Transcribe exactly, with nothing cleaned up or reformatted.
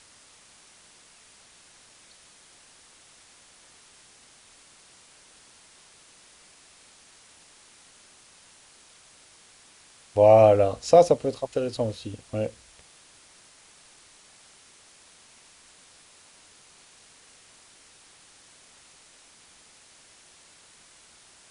Voilà, ça, ça peut être intéressant aussi. Ouais.